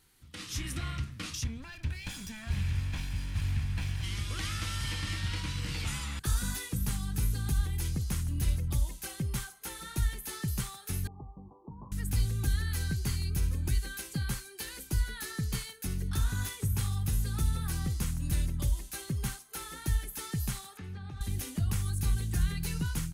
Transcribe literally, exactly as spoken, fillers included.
She's not, she might be dead.